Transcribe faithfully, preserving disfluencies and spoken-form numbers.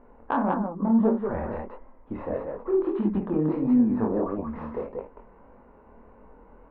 Ah, Mother Fred, he said, when did you begin to use a walking stick?